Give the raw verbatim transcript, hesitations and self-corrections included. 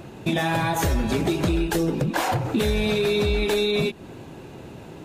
संजीवनी